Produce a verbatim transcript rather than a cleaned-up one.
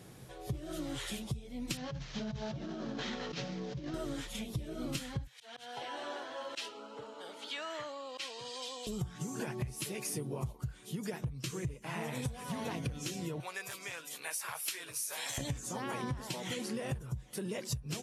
You can't get enough of you. You can't get enough of you. You got that sexy walk. You got them pretty eyes. You like a Leo, one in a million. That's how I feel inside. So I'm writing this four-page letter to let you know.